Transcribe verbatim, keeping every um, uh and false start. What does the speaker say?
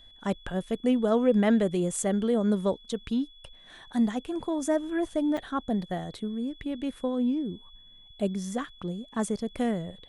I perfectly well remember the assembly on the Vulture Peak, and I can cause everything that happened there to reappear before you, exactly as it occurred.